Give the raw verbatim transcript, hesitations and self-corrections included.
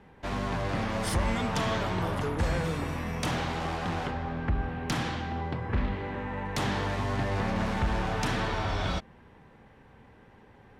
From the bottom of the well,